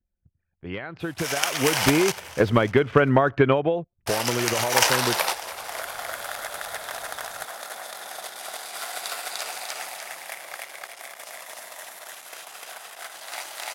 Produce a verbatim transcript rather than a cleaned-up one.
The answer to that would be, as my good friend Mark DeNoble, formerly of the Hall of Fame, which